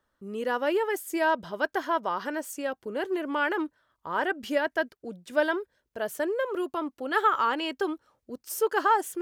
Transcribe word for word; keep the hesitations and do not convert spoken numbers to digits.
निरवयवस्य भवतः वाहनस्य पुनर्निर्माणम् आरभ्य तत् उज्ज्वलं, प्रसन्नं रूपं पुनः आनेतुम् उत्सुकः अस्मि।